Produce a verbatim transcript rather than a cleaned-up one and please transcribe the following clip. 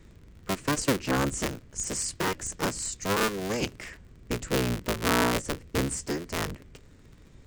Professor Johnson suspects a strong link between the rise of instant and